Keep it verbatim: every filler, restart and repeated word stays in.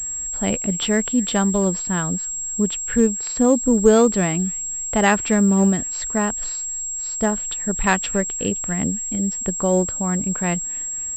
play a jerky jumble of sounds which proved so bewildering that after a moment Scraps stuffed her patchwork apron into the gold horn and cried,